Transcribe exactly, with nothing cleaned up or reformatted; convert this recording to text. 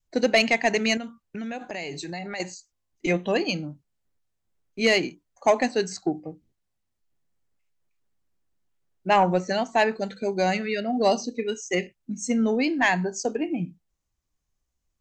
Tudo bem que a academia é no, no meu prédio, né? Mas eu tô indo. E aí? Qual que é a sua desculpa? Não, você não sabe quanto que eu ganho e eu não gosto que você insinue nada sobre mim.